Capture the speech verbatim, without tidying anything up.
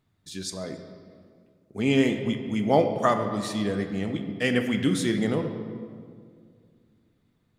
It's just like, we ain't, we, we won't probably see that again. We, and if we do see it again,